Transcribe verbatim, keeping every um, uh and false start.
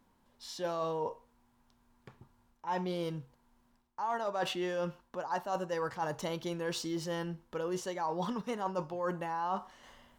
So, I mean, I don't know about you, but I thought that they were kind of tanking their season, but at least they got one win on the board now.